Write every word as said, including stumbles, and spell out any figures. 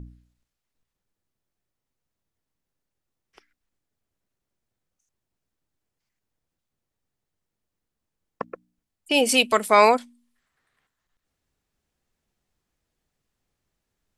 Sí, sí, por favor.